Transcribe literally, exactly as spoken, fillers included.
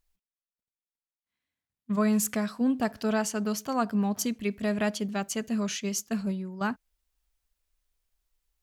Vojenská chunta, ktorá sa dostala k moci pri prevrate dvadsiateho šiesteho júla